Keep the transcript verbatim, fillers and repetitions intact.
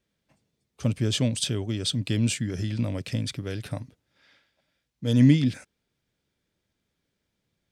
konspirationsteorier, som gennemsyrer hele den amerikanske valgkamp. Men Emil,